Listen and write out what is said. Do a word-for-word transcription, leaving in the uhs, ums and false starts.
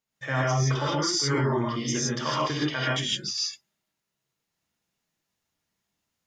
houses common squirrel monkeys and tufted cabbages.